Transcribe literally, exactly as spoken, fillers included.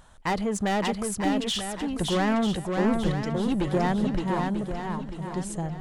At his majesty's speech, the ground opened, and he began the path to descent.